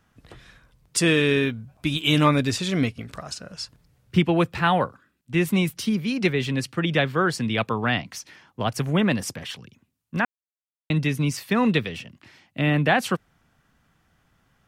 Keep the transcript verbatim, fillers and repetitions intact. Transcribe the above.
to be in on the decision-making process. People with power. Disney's T V division is pretty diverse in the upper ranks. Lots of women especially. Not in Disney's film division. And that's